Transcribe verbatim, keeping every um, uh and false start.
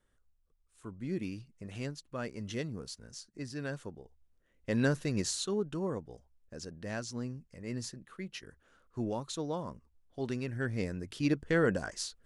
For beauty, enhanced by ingenuousness, is ineffable, and nothing is so adorable as a dazzling and innocent creature who walks along, holding in her hand the key to paradise,